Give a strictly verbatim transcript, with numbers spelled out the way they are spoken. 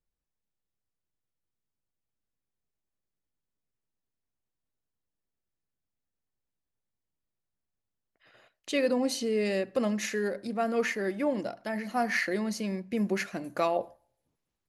这个东西不能吃，一般都是用的，但是它的实用性并不是很高。